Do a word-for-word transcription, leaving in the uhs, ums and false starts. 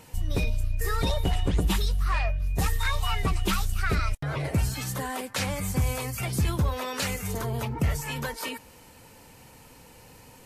Me, Julie, keep her. Yes, I am an icon. She started dancing, sexual momentum, nasty but she